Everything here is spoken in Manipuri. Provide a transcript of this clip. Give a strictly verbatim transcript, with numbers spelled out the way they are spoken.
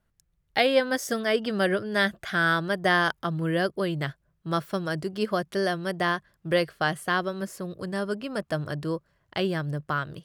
ꯑꯩ ꯑꯃꯁꯨꯡ ꯑꯩꯒꯤ ꯃꯔꯨꯞꯅ ꯊꯥ ꯑꯃꯗ ꯑꯃꯨꯔꯛ ꯑꯣꯏꯅ ꯃꯐꯝ ꯑꯗꯨꯒꯤ ꯍꯣꯇꯦꯜ ꯑꯃꯗ ꯕ꯭ꯔꯦꯛꯐꯥꯁꯠ ꯆꯥꯕ ꯑꯃꯁꯨꯡ ꯎꯅꯕꯒꯤ ꯃꯇꯝ ꯑꯗꯨ ꯑꯩ ꯌꯥꯝꯅ ꯄꯥꯝꯃꯤ꯫